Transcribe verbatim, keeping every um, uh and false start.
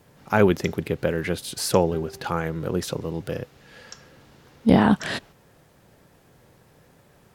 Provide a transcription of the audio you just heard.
I would think would get better just solely with time, at least a little bit. Yeah.